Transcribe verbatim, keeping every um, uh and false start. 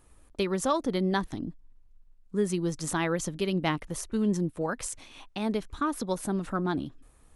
They resulted in nothing. Lizzie was desirous of getting back the spoons and forks, and if possible some of her money.